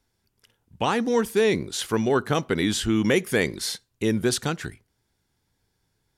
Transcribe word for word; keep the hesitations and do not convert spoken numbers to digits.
Buy more things from more companies who make things in this country.